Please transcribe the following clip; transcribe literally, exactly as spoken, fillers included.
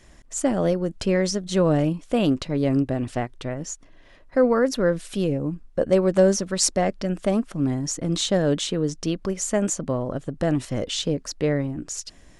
Sally, with tears of joy, thanked her young benefactress. Her words were few, but they were those of respect and thankfulness, and showed she was deeply sensible of the benefit she experienced.